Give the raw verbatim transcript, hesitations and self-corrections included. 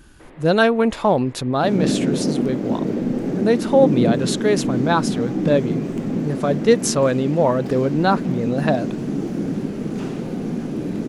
Then I went home to my mistress's wigwam, and they told me I disgraced my master with begging, and if I did so any more, they would knock me in the head.